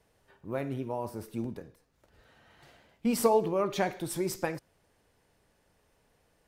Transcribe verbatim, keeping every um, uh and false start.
when he was a student. He sold WorldCheck to Swiss banks